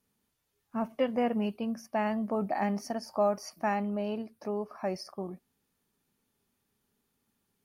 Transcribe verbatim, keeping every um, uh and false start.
After their meeting, Spang would answer Scott's fan mail through high school.